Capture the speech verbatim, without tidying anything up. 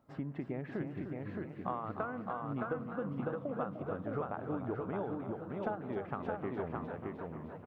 亲这件事这件事情啊，当然啊，你的问题的后半部分就是说百度有没有有没有战略上的这种的这种